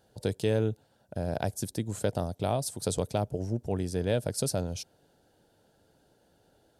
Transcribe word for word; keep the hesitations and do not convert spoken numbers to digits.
n'importe quelle euh, activité que vous faites en classe. Il faut que ça soit clair pour vous, pour les élèves. Fait que ça, ça ne